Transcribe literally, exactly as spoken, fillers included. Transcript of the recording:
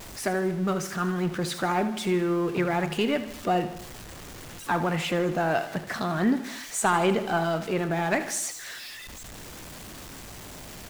are most commonly prescribed to eradicate it, but I want to share the, the con side of antibiotics.